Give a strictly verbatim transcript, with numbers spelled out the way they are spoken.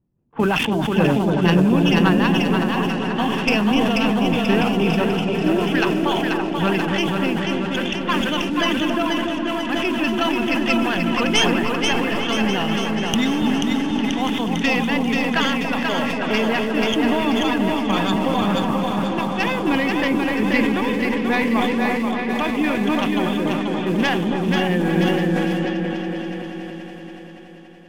Pour l'ascenseur, la nuit est malade, enfermée dans l'ascenseur, et je ouvre la porte, je l'ai pressé, je suis pas sorti dedans, parce que dedans, c'est témoin, il connaît, il connaît la personne là. Il prend son D M S, il casse la porte, et il est assez souvent mal par rapport à ça. Mais les gens, c'est pas Dieu, c'est pas Dieu, c'est même, mais...